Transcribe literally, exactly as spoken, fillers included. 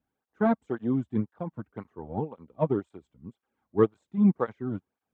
Traps are used in comfort control and other systems where the steam pressure is